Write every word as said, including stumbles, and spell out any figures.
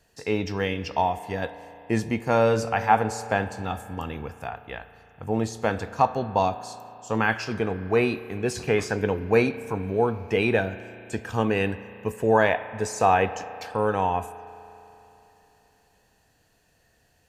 age range off yet is because I haven't spent enough money with that yet. I've only spent a couple bucks, so I'm actually gonna wait. In this case, I'm gonna wait for more data to come in before I decide to turn off